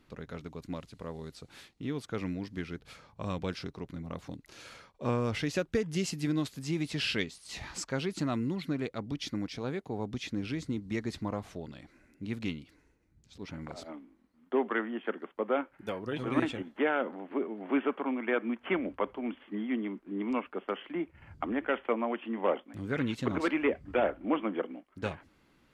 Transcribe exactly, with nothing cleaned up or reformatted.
который каждый год в марте проводится. И вот, скажем, муж бежит а, большой крупный марафон. А, шестьдесят пять десять девяносто девять шесть. Скажите нам, нужно ли обычному человеку в обычной жизни бегать марафоны? Евгений, слушаем вас. Добрый вечер, господа. Добрый вечер. Знаете, я, вы, вы затронули одну тему, потом с нее не, немножко сошли, а мне кажется, она очень важная. Ну, верните вы нас. Говорили, да, можно верну? Да.